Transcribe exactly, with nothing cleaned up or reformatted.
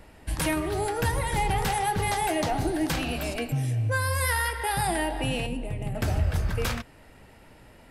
Ganpati